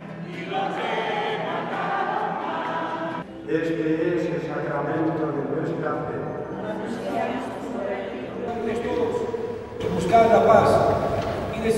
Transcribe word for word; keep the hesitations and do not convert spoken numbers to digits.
Este es el sacramento de nuestra fe. Buscar la paz.